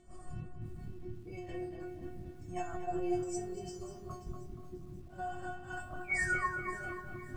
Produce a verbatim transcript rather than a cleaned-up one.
यहाँ पर